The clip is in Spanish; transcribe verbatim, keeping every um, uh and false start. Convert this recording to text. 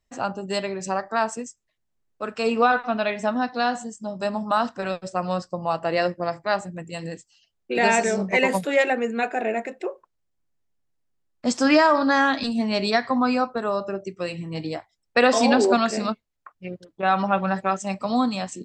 antes de regresar a clases, porque igual cuando regresamos a clases nos vemos más, pero estamos como atareados con las clases, ¿me entiendes? Entonces es Claro, un ¿él poco estudia la misma carrera que tú? Estudia una ingeniería como yo, pero otro tipo de ingeniería. Pero sí nos Oh, ok. conocimos, eh, llevamos algunas clases en común y así.